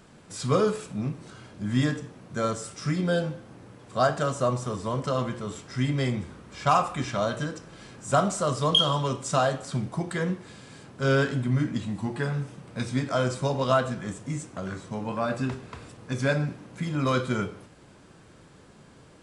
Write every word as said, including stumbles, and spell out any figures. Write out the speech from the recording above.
zwölften wird das Streamen, Freitag, Samstag, Sonntag wird das Streaming scharf geschaltet. Samstag, Sonntag haben wir Zeit zum Gucken, äh, in gemütlichen Gucken. Es wird alles vorbereitet, es ist alles vorbereitet. Es werden viele Leute